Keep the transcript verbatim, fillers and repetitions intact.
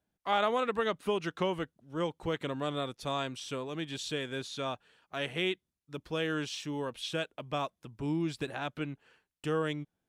All right, I wanted to bring up Phil Jurkovec real quick, and I'm running out of time, so let me just say this. Uh, I hate the players who are upset about the boos that happen during